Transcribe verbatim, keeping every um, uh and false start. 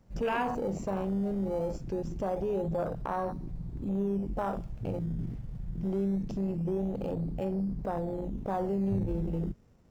Class assignment was to study about Au Yue Pak and Lim Kim Boon and N Palanivelu.